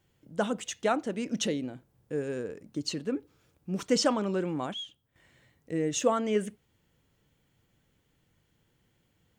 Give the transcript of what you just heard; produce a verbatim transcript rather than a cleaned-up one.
Daha küçükken tabii üç ayını e, geçirdim. Muhteşem anılarım var. E, şu an ne yazık